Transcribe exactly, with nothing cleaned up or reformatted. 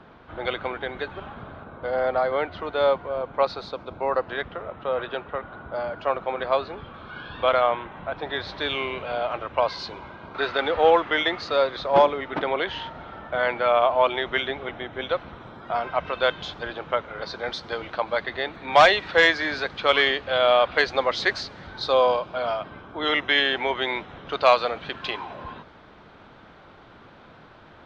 Bengali Community Engagement, and I went through the uh, process of the board of director of uh, Regent Park uh, Toronto Community Housing, but um, I think it's still uh, under processing. This is the new old buildings, uh, this all will be demolished, and uh, all new building will be built up, and after that the Regent Park residents, they will come back again. My phase is actually uh, phase number six, so uh, we will be moving two thousand fifteen.